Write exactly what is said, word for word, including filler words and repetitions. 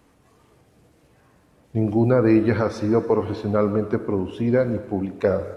Ninguna de ellas ha sido profesionalmente producida ni publicada.